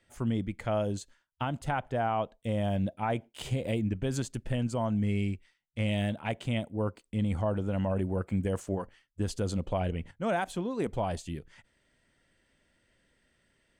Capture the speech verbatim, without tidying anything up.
for me because I'm tapped out and I can't, and the business depends on me and I can't work any harder than I'm already working. Therefore, this doesn't apply to me. No, it absolutely applies to you.